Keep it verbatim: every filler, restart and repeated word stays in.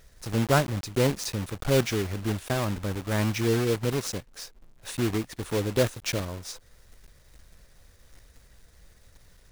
of indictment against him for perjury had been found by the grand jury of Middlesex, a few weeks before the death of Charles.